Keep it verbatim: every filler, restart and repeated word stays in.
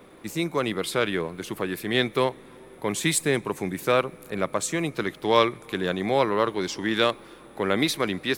veinticinco aniversario de su fallecimiento consiste en profundizar en la pasión intelectual que le animó a lo largo de su vida con la misma limpieza